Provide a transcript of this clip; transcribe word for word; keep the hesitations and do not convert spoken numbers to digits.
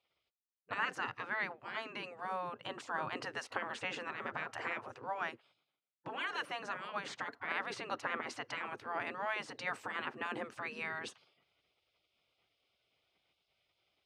Now, that's a, a very winding road intro into this conversation that I'm about to have with Roy. But one of the things I'm always struck by every single time I sit down with Roy, and Roy is a dear friend, I've known him for years.